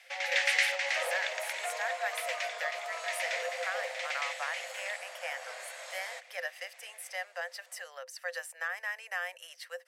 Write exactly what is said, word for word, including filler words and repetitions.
Irresistible Desserts. Start by saving thirty-three percent with Prime on all body care and candles. Then get a fifteen stem bunch of tulips for just nine ninety-nine each with